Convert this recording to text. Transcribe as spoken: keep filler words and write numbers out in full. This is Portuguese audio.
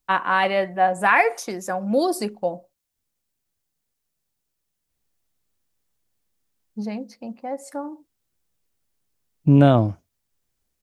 A área das artes? É um músico? Gente, quem que é esse homem? Não.